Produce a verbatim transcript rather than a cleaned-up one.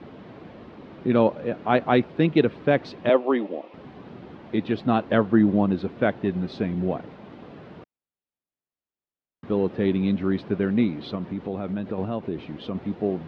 You know, I, I think it affects everyone. It's just not everyone is affected in the same way. Debilitating injuries to their knees. Some people have mental health issues. Some people